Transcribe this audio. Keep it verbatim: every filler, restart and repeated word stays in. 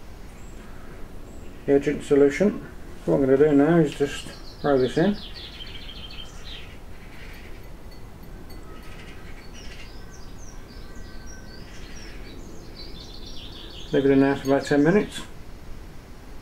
agent solution. What I'm going to do now is just throw this in. Leave it in there for about ten minutes.